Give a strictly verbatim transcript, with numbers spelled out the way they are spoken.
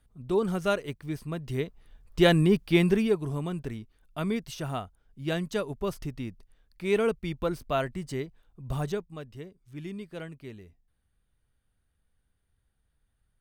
दोन हजार एकवीस मध्ये त्यांनी केंद्रीय गृहमंत्री अमित शहा यांच्या उपस्थितीत केरळ पीपल्स पार्टीचे भाजपमध्ये विलीनीकरण केले.